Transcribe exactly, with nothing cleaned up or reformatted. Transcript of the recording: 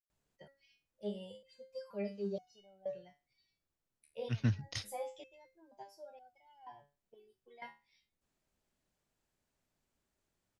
Eh, te juro que ya quiero verla. Eh, ¿Sabes qué? Te iba a preguntar sobre otra película